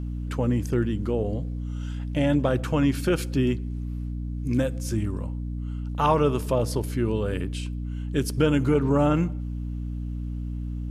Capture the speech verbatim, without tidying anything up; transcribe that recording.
twenty thirty goal, and by twenty fifty, net zero, out of the fossil fuel age. It's been a good run.